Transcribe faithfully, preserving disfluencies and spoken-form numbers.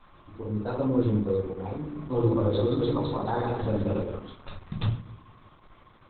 conformitat amb la Junta de Govern, les operacions que se'ls fan a aquests anys de